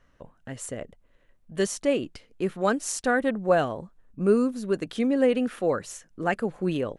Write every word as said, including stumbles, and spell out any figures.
I said. The state, if once started well, moves with accumulating force, like a wheel.